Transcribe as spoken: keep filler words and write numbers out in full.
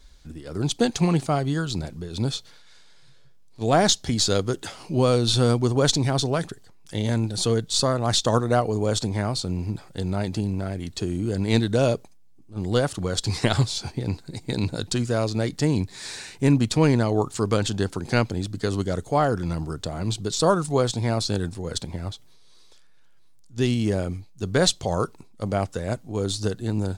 to the other, and spent twenty-five years in that business. The last piece of it was uh, with Westinghouse Electric. And so it started, I started out with Westinghouse in, in nineteen ninety-two and ended up and left Westinghouse in, in uh, two thousand eighteen. In between, I worked for a bunch of different companies because we got acquired a number of times, but started for Westinghouse, ended for Westinghouse. The, um, the best part about that was that in the